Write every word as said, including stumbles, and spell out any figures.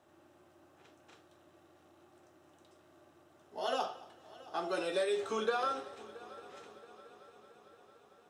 Voila! I'm going to let it cool down.